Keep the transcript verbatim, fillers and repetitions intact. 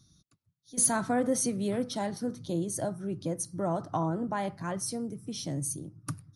He suffered a severe childhood case of rickets brought on by a calcium deficiency.